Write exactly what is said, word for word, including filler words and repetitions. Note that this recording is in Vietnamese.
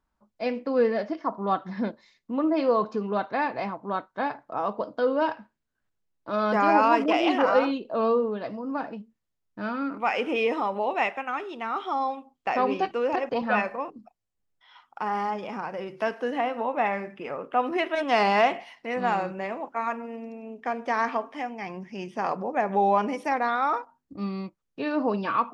Em tôi lại thích học luật, muốn thi vào trường luật á, đại học luật á ở quận tư á. Ờ, chứ Trời không có ơi, muốn vậy thi vô hả? y, ừ lại muốn vậy đó. Vậy thì hồi bố bà có nói gì nó không? Tại Không, thích, vì tôi thích thấy thì bố bà học. có. À vậy hả? Thì tôi tôi thấy bố bà kiểu tâm huyết với nghề ấy. Nên là Ừ. nếu mà con con trai không theo ngành thì sợ bố bà buồn hay sao đó. Ừ. Chứ hồi nhỏ